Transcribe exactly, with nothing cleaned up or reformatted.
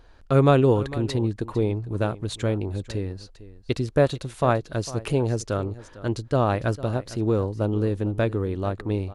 "O my lord," continued the queen, without restraining her tears, "it is better to fight as the king has done, and to die as perhaps he will, than live in beggary like me.